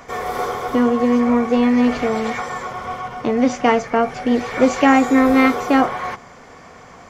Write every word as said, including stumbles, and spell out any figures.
He'll be doing more damage, and, and this guy's about to be, this guy's now maxed out.